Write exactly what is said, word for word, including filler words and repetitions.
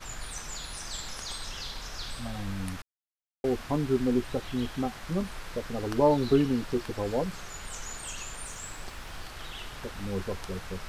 And four hundred milliseconds maximum, so I can have a long booming kick if I want. Get the noise off later.